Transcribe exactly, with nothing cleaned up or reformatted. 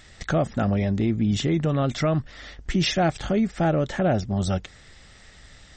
پتکاف نماینده ویژه دونالد ترامپ پیشرفت‌های فراتر از مذاکره